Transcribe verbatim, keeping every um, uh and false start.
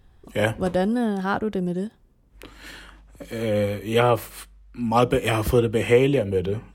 Ja. Hvordan øh, har du det med det? Øh, jeg, har meget be- jeg har fået det behageligere med det.